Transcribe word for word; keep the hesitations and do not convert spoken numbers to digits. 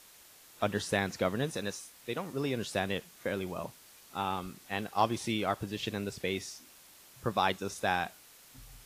understands governance, and it's, they don't really understand it fairly well. Um, and obviously our position in the space provides us that